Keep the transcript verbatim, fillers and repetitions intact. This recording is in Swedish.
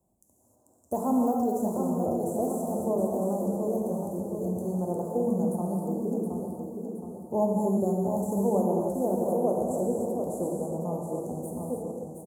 Det handlar till exempel om hur L S S kan påverka möjligheten till intima relationer och familjeliv och om hur den S R H-relaterade vården ser ut för personer med avslutande funktion.